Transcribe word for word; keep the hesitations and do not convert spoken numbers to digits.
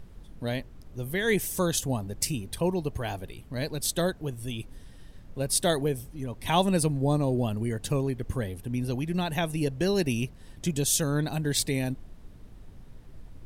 right? The very first one, the T, total depravity, right? Let's start with the, let's start with, you know, Calvinism one oh one. We are totally depraved. It means that we do not have the ability to discern, understand,